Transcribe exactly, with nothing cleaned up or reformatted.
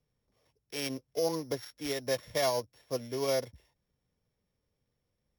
en onbesteede geld verloor